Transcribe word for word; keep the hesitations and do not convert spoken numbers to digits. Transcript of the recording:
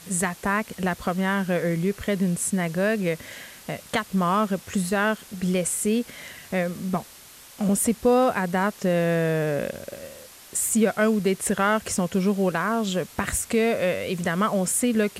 attaques. La première a eu lieu près d'une synagogue. Euh, quatre morts, plusieurs blessés. Euh, bon, on ne sait pas à date euh, s'il y a un ou des tireurs qui sont toujours au large parce que, euh, évidemment, on sait là, que